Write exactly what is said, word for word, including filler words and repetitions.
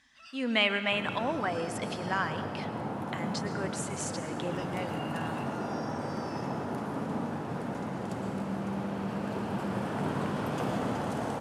You may remain always if you like. And the good sister gave a knowing laugh.